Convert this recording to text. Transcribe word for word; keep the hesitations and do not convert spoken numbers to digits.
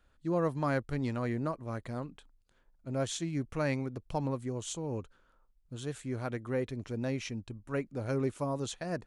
You are of my opinion, are you not, Viscount? And I see you playing with the pommel of your sword, as if you had a great inclination to break the Holy Father's head."